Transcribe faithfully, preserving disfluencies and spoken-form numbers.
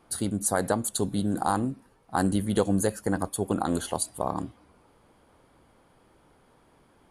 trieben zwei Dampfturbinen an, an die wiederum sechs Generatoren angeschlossen waren.